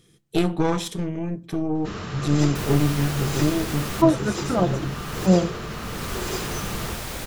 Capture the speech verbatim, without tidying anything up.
Eu gosto muito de Olivia Rodrigo. Oh, that's not. Oh.